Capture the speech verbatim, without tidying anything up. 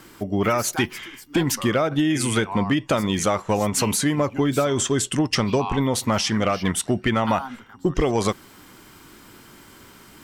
mogu rasti. Timski rad je izuzetno bitan i zahvalan sam svima koji daju svoj stručan doprinos našim radnim skupinama. Upravo za